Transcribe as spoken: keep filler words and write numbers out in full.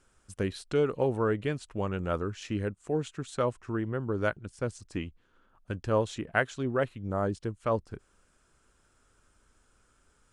As they stood over against one another, she had forced herself to remember that necessity until she actually recognized and felt it.